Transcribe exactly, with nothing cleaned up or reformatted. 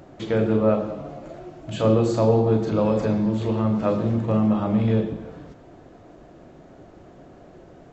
کرده و انشاءالله ثواب تلاوت امروز رو هم تقدیم میکنم به همه